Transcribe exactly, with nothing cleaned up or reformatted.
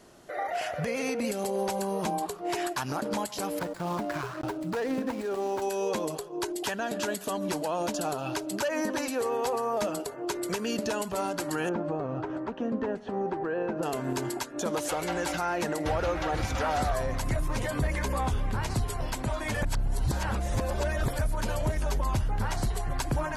Baby, oh, I'm not much of a talker. Baby, oh, can I drink from your water? Baby, oh, meet me down by the river. We can dance to the rhythm till the sun is high and the water runs dry. Guess we can make it far. No need it. What if that's what the ways are for?